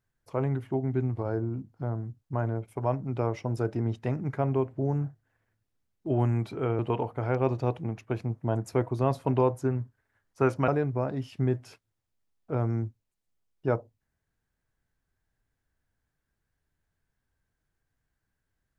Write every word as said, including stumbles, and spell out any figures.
Australien geflogen bin, weil ähm, meine Verwandten da schon seitdem ich denken kann dort wohnen und äh, dort auch geheiratet hat und entsprechend meine zwei Cousins von dort sind. Das heißt, in Australien war ich mit ähm, ja,